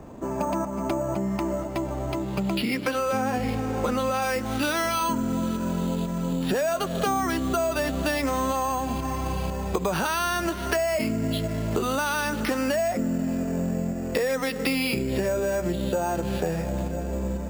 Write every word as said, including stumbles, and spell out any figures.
Keep it light when the lights are on. Tell the story so they sing along. But behind the stage, the lines connect. Every detail, every side effect.